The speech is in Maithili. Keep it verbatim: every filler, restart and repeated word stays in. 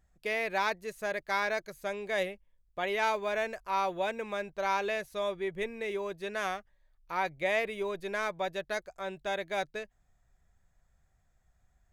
केँ राज्य सरकारक सङ्गहि पर्यावरण आ वन मन्त्रालय सँ विभिन्न योजना आ गैर योजना बजटक अन्तर्गत